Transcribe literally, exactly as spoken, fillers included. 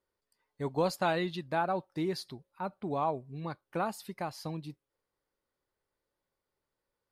Eu gostaria de dar ao texto atual uma classificação de